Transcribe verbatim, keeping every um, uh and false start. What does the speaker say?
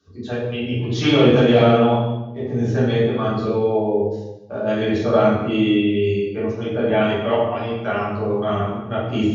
Perché c'è- mi, mi cucino l'italiano e tendenzialmente mangio eh, nei ristoranti che non sono italiani, però ogni tanto una, una pizza